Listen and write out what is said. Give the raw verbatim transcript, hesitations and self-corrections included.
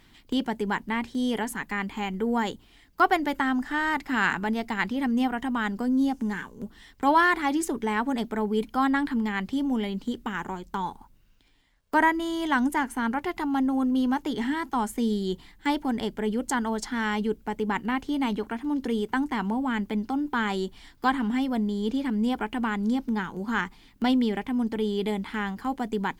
ที่ปฏิบัติหน้าที่รักษาการแทนด้วยก็เป็นไปตามคาดค่ะบรรยากาศที่ทำเนียบรัฐบาลก็เงียบเหงาเพราะว่าท้ายที่สุดแล้วพลเอกประวิตรก็นั่งทำงานที่มูลนิธิป่ารอยต่อกรณีหลังจากศาลรัฐธรรมนูญมีมติห้าต่อสี่ให้พลเอกประยุทธ์จันทร์โอชาหยุดปฏิบัติหน้าที่นายกรัฐมนตรีตั้งแต่เมื่อวานเป็นต้นไปก็ทำให้วันนี้ที่ทำเนียบรัฐบาลเงียบเหงาค่ะไม่มีรัฐมนตรีเดินทางเข้าปฏิบัติ